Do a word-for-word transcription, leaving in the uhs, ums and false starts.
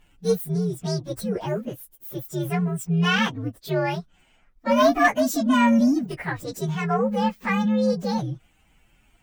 This news made the two eldest sisters almost mad with joy, for they thought they should now leave the cottage and have all their finery again.